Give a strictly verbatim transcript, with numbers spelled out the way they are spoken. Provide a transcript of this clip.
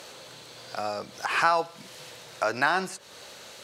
uh, how a non